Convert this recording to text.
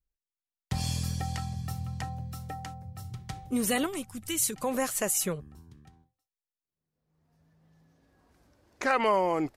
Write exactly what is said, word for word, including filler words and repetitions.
Nous allons écouter ce conversation. Come on,